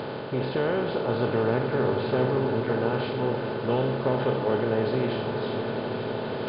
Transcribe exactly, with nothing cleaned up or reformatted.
He serves as a director of several international non-profit organizations.